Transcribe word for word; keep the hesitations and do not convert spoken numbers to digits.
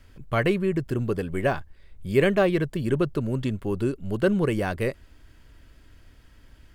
படைவீடு திரும்புதல் விழா இரண்டாயிரத்து இருபத்து மூன்றின் போது முதன்முறையாக